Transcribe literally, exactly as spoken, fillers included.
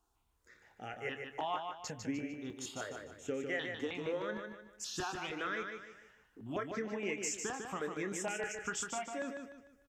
Uh, it, it ought to be exciting. So again, game one, Saturday night. What can we expect from an insider's perspective?